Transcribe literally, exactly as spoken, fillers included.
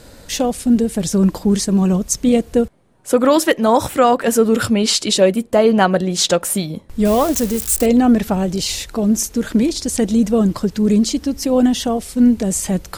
Schaffenden für so einen Kurs mal anzubieten. So gross wie die Nachfrage, also durchmischt, war auch die Teilnehmerliste. Ja, also das Teilnehmerfeld ist ganz durchmischt. Es hat Leute, die in Kulturinstitutionen arbeiten, es hat